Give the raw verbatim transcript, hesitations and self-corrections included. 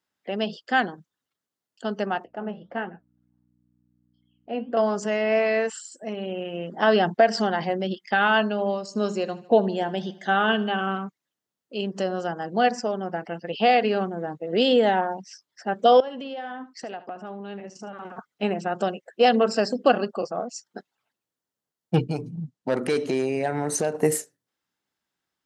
de mexicano, con temática mexicana. Entonces, eh, habían personajes mexicanos, nos dieron comida mexicana, y entonces nos dan almuerzo, nos dan refrigerio, nos dan bebidas, o sea, todo el día se la pasa uno en esa, en esa tónica. Y almorcé súper rico, ¿sabes? ¿Por qué? ¿Qué almorzaste?